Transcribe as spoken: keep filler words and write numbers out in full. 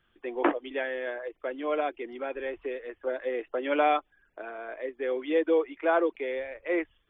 tengo familia española, que mi madre es, es, es española, uh, es de Oviedo, y claro que es